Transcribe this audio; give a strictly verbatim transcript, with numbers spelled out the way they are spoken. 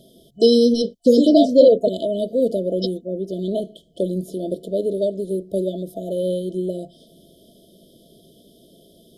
E perché considero che è una quota però dico, capito? Non è tutto l'insieme, perché poi ti ricordi che poi dobbiamo fare il,